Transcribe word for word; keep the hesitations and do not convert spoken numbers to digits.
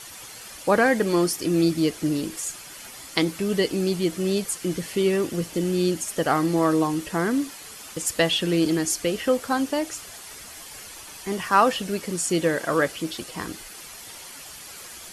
What are the most immediate needs? And do the immediate needs interfere with the needs that are more long-term, especially in a spatial context? And how should we consider a refugee camp?